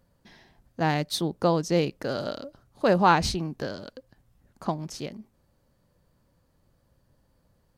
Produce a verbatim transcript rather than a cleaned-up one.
来组构这个绘画性的空间。